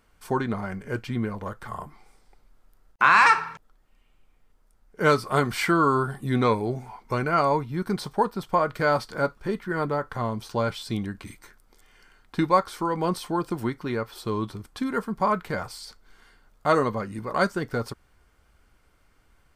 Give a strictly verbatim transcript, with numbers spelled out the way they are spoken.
forty-nine at gmail dot com. Ah! As I'm sure you know by now, you can support this podcast at patreon dot com slash senior geek. Two bucks for a month's worth of weekly episodes of two different podcasts. I don't know about you, but I think that's a